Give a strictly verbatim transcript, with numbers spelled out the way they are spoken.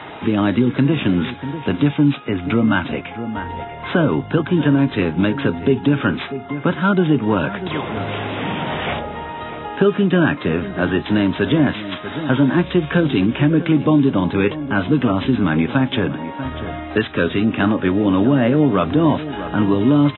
the ideal conditions, the difference is dramatic. So, Pilkington Active makes a big difference. But how does it work? Pilkington Active, as its name suggests, has an active coating chemically bonded onto it as the glass is manufactured. This coating cannot be worn away or rubbed off and will last